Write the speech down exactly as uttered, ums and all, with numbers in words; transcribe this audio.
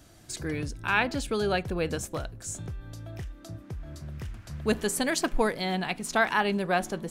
screws. I just really like the way this looks. With the center support in, I can start adding the rest of the